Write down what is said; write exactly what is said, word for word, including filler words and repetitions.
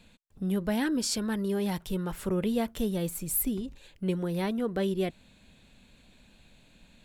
Nyũmba ya mĩcemanio ya kĩmabũrũri ya K I C C nĩ ĩmwe ya nyũmba iria